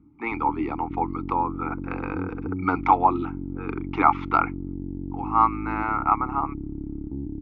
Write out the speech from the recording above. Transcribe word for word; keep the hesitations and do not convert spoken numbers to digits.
då via någon form av eh, mental eh, kraft där. Och han, eh, ja men han